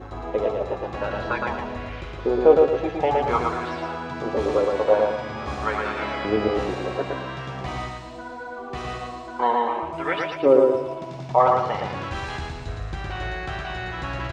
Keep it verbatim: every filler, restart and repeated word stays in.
The rest are the same.